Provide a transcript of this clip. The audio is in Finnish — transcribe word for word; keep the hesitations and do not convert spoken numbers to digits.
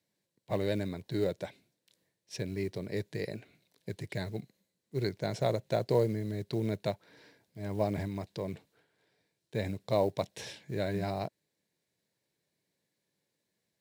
paljon enemmän työtä sen liiton eteen. Että ikään kuin yritetään saada tämä toimii, me ei tunneta, meidän vanhemmat on tehnyt kaupat ja, ja